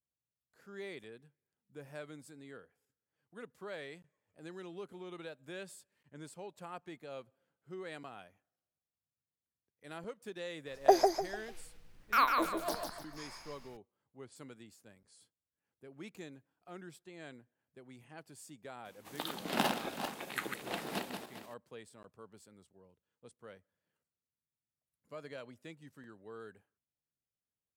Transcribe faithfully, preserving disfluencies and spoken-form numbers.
created the heavens and the earth. We're going to pray, and then we're going to look a little bit at this and this whole topic of who am I? And I hope today that as parents and as adults who may struggle with some of these things, that we can understand that we have to see God, a bigger in our place and our purpose in this world. Let's pray. Father God, we thank you for your word.